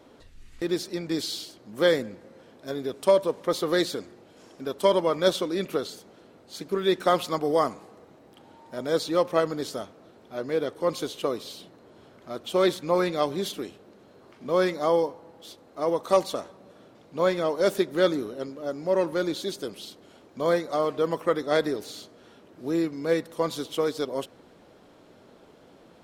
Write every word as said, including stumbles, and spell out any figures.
It is in this vein and in the thought of preservation, in the thought of our national interest, security comes number one. And as your Prime Minister, I made a conscious choice, a choice knowing our history, knowing our, our culture, knowing our ethic value and, and moral value systems, knowing our democratic ideals. We made conscious choice that